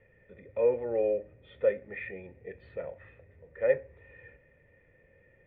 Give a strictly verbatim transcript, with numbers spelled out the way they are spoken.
to the overall state machine itself. Okay?